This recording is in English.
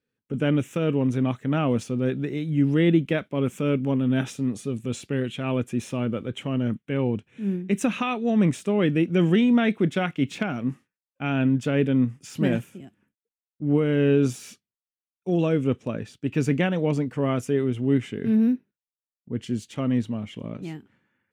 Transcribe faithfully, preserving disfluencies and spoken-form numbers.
but then the third one's in Okinawa. So they, they, you really get by the third one an essence of the spirituality side that they're trying to build. Mm. It's a heartwarming story. The, the remake with Jackie Chan and Jaden Smith, Smith yeah. was all over the place because, again, it wasn't karate, it was wushu, mm-hmm. which is Chinese martial arts. Yeah.